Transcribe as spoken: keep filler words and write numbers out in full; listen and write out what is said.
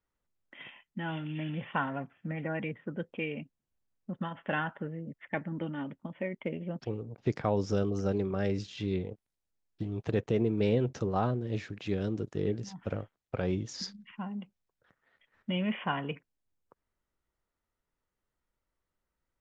Não, nem me fala. Melhor isso do que os maus tratos e ficar abandonado, com certeza. Tem que ficar usando os animais de, de entretenimento lá, né? Judiando deles Nossa, para para nem isso. me fale. Nem me fale.